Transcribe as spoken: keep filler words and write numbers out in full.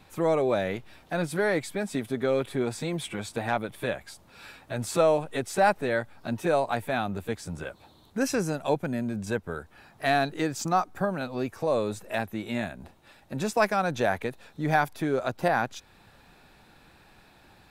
throw it away, and it's very expensive to go to a seamstress to have it fixed. And so it sat there until I found the Fix and Zip. This is an open-ended zipper, and it's not permanently closed at the end. And just like on a jacket, you have to attach